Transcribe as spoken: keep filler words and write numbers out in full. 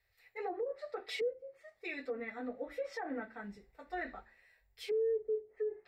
でももうちょっと休日っていうとね、あの、オフィシャルな感じ。例えば、休日